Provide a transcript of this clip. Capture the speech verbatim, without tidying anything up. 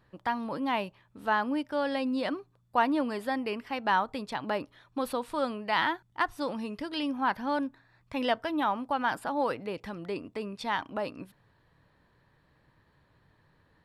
tăng mỗi ngày và nguy cơ lây nhiễm. Quá nhiều người dân đến khai báo tình trạng bệnh, một số phường đã áp dụng hình thức linh hoạt hơn, thành lập các nhóm qua mạng xã hội để thẩm định tình trạng bệnh.